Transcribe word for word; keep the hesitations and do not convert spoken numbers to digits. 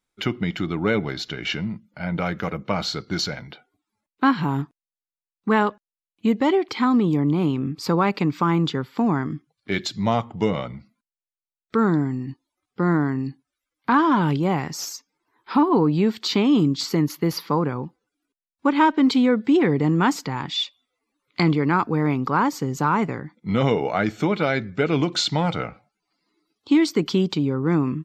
took me to the railway station, and I got a bus at this end. Uh-huh. Well, you'd better tell me your name so I can find your form. It's Mark Byrne. Byrne, Byrne. Ah, yes. Oh, you've changed since this photo. What happened to your beard and mustache? And you're not wearing glasses either. No, I thought I'd better look smarter. Here's the key to your room.